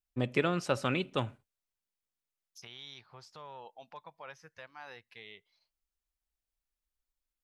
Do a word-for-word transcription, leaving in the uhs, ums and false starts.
metieron sazonito. Sí, justo un poco por ese tema de que